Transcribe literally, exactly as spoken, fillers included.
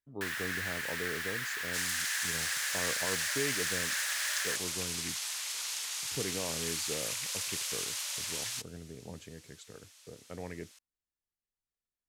we're going to have other events and, you know, our our big event that we're going to be putting on is uh, a Kickstarter as well. We're gonna be launching a Kickstarter, but I don't wanna get